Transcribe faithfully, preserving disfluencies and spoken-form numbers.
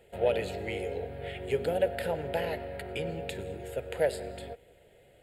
what is real, you're gonna come back into the present.